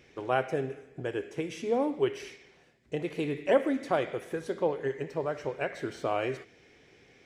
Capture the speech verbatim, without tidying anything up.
The Latin meditatio, which indicated every type of physical or intellectual exercise.